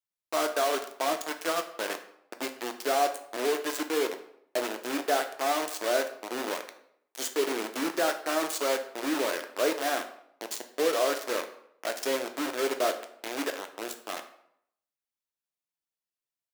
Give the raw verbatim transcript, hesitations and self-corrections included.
five dollars sponsored job credit to get your jobs more visibility at Indeed.com slash BlueWire. Just go to Indeed.com slash BlueWire right now and support our show by saying you heard about Indeed on this time.